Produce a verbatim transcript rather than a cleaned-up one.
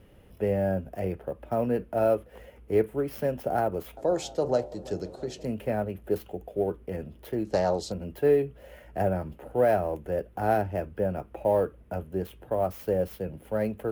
been a proponent of ever since I was first elected to the Christian County Fiscal Court in two thousand two, and I'm proud that I have been a part of this process in Frankfort.